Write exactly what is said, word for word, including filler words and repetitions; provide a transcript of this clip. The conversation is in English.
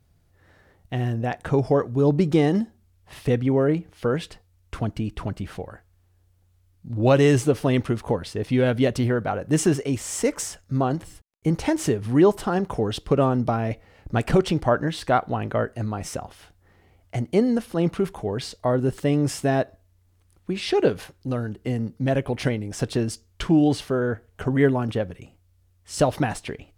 And that cohort will begin February first, twenty twenty-four. What is the Flameproof course? If you have yet to hear about it, this is a six-month intensive real-time course put on by my coaching partner, Scott Weingart, and myself. And in the Flameproof course are the things that we should have learned in medical training, such as tools for career longevity, self-mastery,